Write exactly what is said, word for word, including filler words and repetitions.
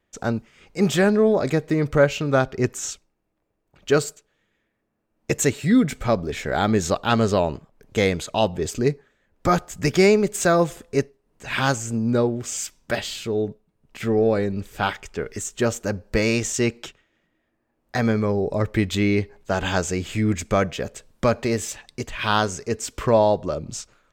And in general, I get the impression that it's just, it's a huge publisher, Amazon Games, obviously, but the game itself, it has no special draw-in factor. It's just a basic MMORPG that has a huge budget, but is it has its problems.